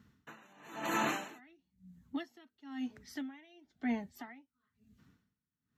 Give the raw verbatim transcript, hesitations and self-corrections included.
Sorry? What's up, Kelly? So my name's Brand. Sorry?